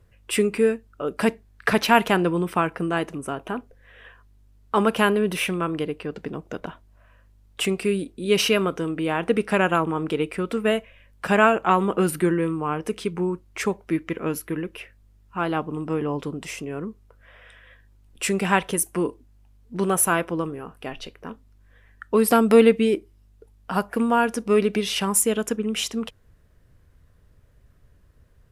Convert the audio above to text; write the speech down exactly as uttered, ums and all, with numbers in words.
Çünkü ka- kaçarken de bunun farkındaydım zaten. Ama kendimi düşünmem gerekiyordu bir noktada. Çünkü yaşayamadığım bir yerde bir karar almam gerekiyordu ve karar alma özgürlüğüm vardı ki bu çok büyük bir özgürlük. Hala bunun böyle olduğunu düşünüyorum. Çünkü herkes bu buna sahip olamıyor gerçekten. O yüzden böyle bir hakkım vardı, böyle bir şans yaratabilmiştim.